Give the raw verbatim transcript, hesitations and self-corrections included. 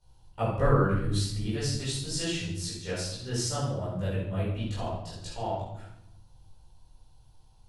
A bird whose thievous disposition suggested to someone that it might be taught to talk.